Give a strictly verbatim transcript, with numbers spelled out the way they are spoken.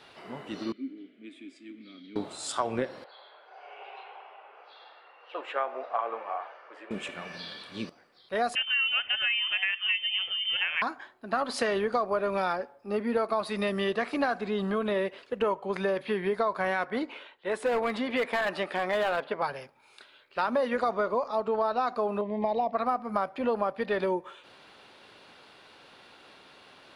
နော်ပြည်သူလူထုကိုမေ့ဆွေးစည်းဦးနာမျိုးဆောင်တဲ့လှုပ်ရှားမှုအားလုံးဟာဖွဲ့စည်းမှုရှိအောင်ညီပါတယ်။တရားဟာ၂၀၁၀ရွေးကောက်ပွဲတုန်းကနေပြည်တော်ကောင်စီနယ်မြေဒက္ခိဏသီရိမြို့နယ်လွှတ်တော်ကိုယ်စားလှယ်ဖြစ်ရွေးကောက်ခံရပြီးလက်ဆယ်ဝန်ကြီးဖြစ်ခန့်အပ်ခြင်းခံခဲ့ရတာဖြစ်ပါတယ်။လာမယ့်ရွေးကောက်ပွဲကိုအော်တိုဘာလကုန်နိုဝင်ဘာလပထမပတ်မှာပြုလုပ်မှာဖြစ်တယ်လို့